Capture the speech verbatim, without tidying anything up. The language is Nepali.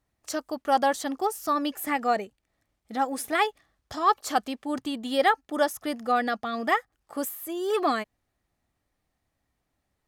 उच्चको प्रदर्शनको समीक्षा गरेँ र उसलाई थप क्षतिपूर्ति दिएर पुरस्कृत गर्न पाउँदा खुसी भएँ।